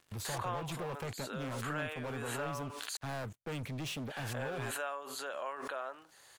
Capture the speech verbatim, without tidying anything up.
the psychological effect that, you know, women, for whatever reason, have been conditioned as well. Without the organ.